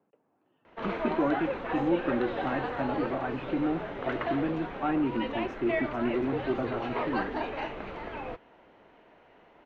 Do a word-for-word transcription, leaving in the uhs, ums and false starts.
Dies bedeutet die Notwendigkeit einer Übereinstimmung bei zumindest einigen konkreten Handlungen oder Garantien.